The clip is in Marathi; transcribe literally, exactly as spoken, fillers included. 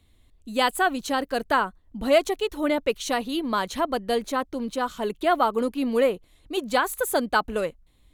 याचा विचार करता, भयचकित होण्यापेक्षाही माझ्याबद्दलच्या तुमच्या हलक्या वागणुकीमुळे मी जास्त संतापलोय.